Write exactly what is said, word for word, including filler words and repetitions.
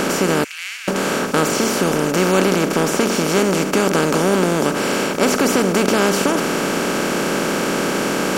cela. Ainsi seront dévoilées les pensées qui viennent du cœur d'un grand nombre. Est-ce que cette déclaration